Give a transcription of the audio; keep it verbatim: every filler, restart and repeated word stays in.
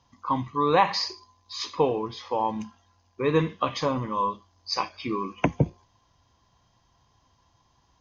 Complex spores form within a terminal saccule.